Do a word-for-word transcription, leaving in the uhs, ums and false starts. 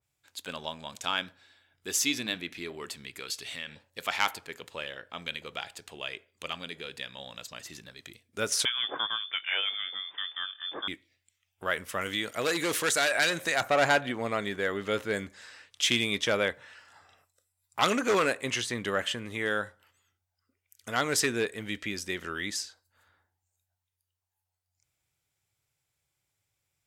It's been a long, long time. The season M V P award to me goes to him. If I have to pick a player, I'm going to go back to Polite, but I'm going to go Dan Mullen as my season M V P. That's right in front of you. I'll let you go first. I, I didn't think I thought I had one on you there. We've both been cheating each other. I'm going to go in an interesting direction here, and I'm going to say the M V P is David Reese.